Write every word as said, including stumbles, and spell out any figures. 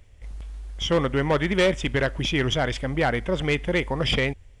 Sono due modi diversi per acquisire, usare, scambiare e trasmettere conoscenze